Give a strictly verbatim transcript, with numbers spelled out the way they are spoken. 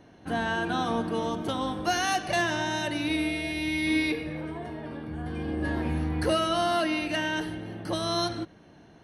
あのことばかり恋がこん